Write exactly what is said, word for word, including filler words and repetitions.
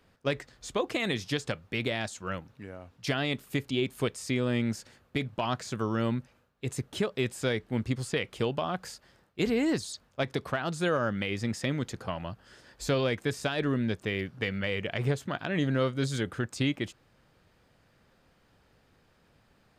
Like, Spokane is just a big-ass room. Yeah. Giant fifty-eight foot ceilings, big box of a room. It's a kill. It's like when people say a kill box, it is. Like, the crowds there are amazing. Same with Tacoma. So, like, this side room that they, they made, I guess my, I don't even know if this is a critique. It's